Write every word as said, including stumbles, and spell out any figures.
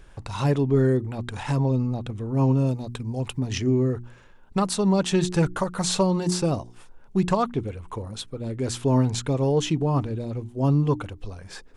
Not to Heidelberg, not to Hamelin, not to Verona, not to Montmajour, not so much as to Carcassonne itself. We talked of it, of course, but I guess Florence got all she wanted out of one look at a place.